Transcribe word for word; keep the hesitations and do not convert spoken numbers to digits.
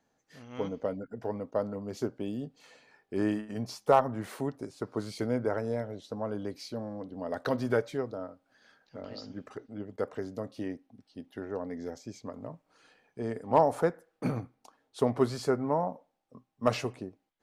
mmh. pour, ne pas, pour ne pas nommer ce pays. Et une star du foot se positionnait derrière justement l'élection, du moins la candidature d'un, d'un, du, d'un président qui est, qui est toujours en exercice maintenant. Et moi, en fait, son positionnement m'a choqué.